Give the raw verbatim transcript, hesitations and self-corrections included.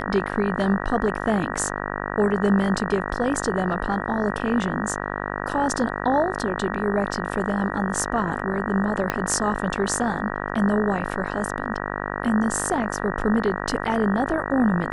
decreed them public thanks, ordered the men to give place to them upon all occasions, caused an altar to be erected for them on the spot where the mother had softened her son and the wife her husband, and the sex were permitted to add another ornament